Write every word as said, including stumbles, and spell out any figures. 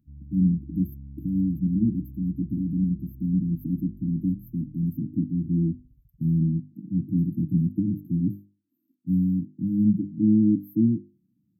And this is my excited to have an understanding of the projects that benefit people who uh, are political connections to us. Uh, and the